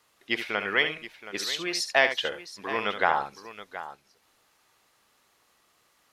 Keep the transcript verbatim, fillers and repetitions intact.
Yves Lannerin is Swiss actor Bruno Ganz.